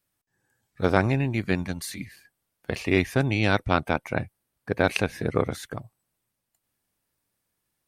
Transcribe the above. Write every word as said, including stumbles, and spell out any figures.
Roedd angen i ni fynd yn syth, felly aethon ni a'r plant adref gyda'r llythyr o'r ysgol.